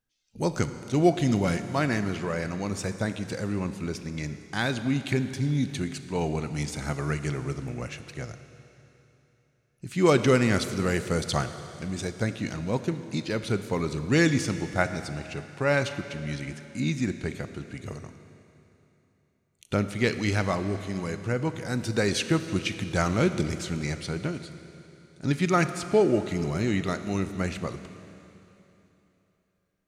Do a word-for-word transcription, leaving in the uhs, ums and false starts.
Welcome to Walking the Way. My name is Ray, and I want to say thank you to everyone for listening in as we continue to explore what it means to have a regular rhythm of worship together. If you are joining us for the very first time, let me say thank you and welcome. Each episode follows a really simple pattern. It's a mixture of prayer, scripture, music. It's easy to pick up as we go along. Don't forget, we have our Walking the Way prayer book and today's script, which you can download. The links are in the episode notes. And if you'd like to support Walking the Way, or you'd like more information about the